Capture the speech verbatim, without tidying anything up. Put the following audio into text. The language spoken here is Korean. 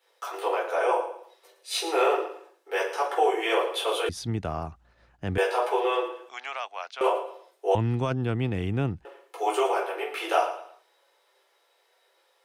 감동할까요? 신은 메타포 위에 얹혀져 있습니다. 메타포는 은유라고 하죠. 원관념인 A는 보조관념인 B다.